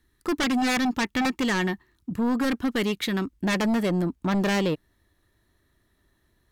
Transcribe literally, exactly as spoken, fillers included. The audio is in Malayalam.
തെക്കു പടിഞ്ഞാറൻ പട്ടണത്തിലാണ് ഭൂഗർഭ പരീക്ഷണം നടന്നതെന്നും മന്ത്രാലയം